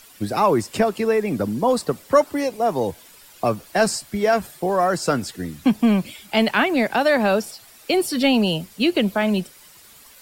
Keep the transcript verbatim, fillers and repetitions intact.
who's always calculating the most appropriate level of S P F for our sunscreen. And I'm your other host, Insta Jamie. You can find me